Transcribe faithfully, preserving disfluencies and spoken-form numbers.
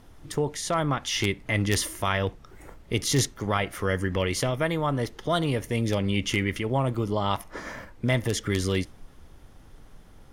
talk so much shit and just fail. It's just great for everybody. So if anyone, there's plenty of things on YouTube. If you want a good laugh, Memphis Grizzlies.